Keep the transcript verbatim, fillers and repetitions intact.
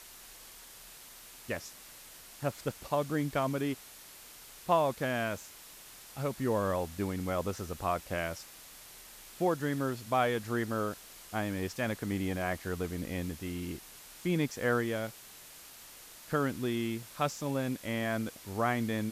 Yes, have the Paul Green Comedy Podcast. I hope you are all doing well. This is a podcast for dreamers, by a dreamer. I am a stand-up comedian actor living in the Phoenix area, currently hustling and grinding